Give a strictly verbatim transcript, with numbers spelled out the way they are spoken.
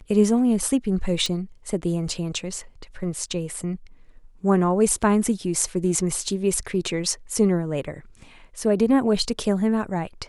"It is only a sleeping potion," said the enchantress to Prince Jason. "One always finds a use for these mischievous creatures sooner or later, so I did not wish to kill him outright.